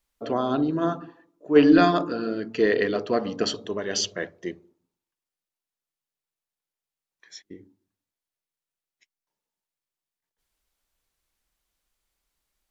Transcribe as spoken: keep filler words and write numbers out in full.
tua anima quella eh, che è la tua vita sotto vari aspetti. Sì.